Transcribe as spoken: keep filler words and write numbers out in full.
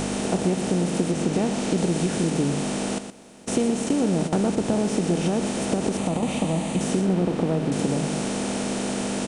ответственности за себя и других людей. Всеми силами она пыталась удержать статус хорошего и сильного руководителя.